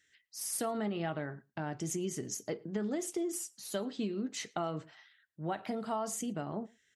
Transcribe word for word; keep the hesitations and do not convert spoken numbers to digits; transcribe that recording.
so many other uh, diseases. The list is so huge of what can cause SIBO.